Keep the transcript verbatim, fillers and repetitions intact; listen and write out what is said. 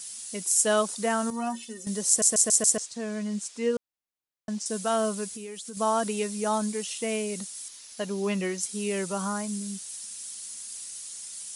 Itself down rushes into cistern, and still above appears the body of yonder shade that winters here behind me.